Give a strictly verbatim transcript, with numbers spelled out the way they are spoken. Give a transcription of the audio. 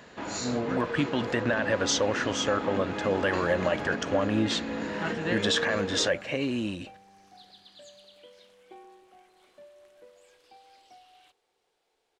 where people did not have a social circle until they were in like their twenties. You're just kind of just like, hey.